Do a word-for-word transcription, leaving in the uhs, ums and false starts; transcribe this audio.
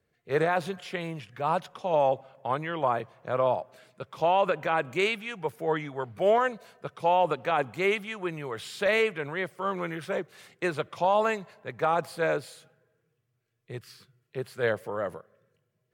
It hasn't changed God's call on your life at all. The call that God gave you before you were born, the call that God gave you when you were saved and reaffirmed when you're saved, is a calling that God says it's, it's there forever.